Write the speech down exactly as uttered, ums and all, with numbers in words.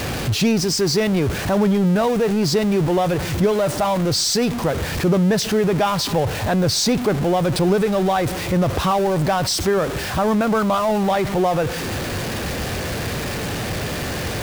Jesus is in you. And when you know that He's in you, beloved, you'll have found the secret to the mystery of the gospel and the secret, beloved, to living a life in the power of God's Spirit. I remember in my own life, beloved,